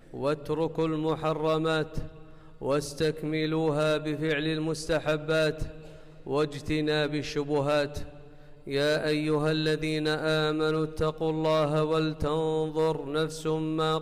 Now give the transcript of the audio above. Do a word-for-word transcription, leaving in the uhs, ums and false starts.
واتركوا المحرمات واستكملوها بفعل المستحبات واجتناب الشبهات. يا أيها الذين آمنوا اتقوا الله ولتنظر نفس ما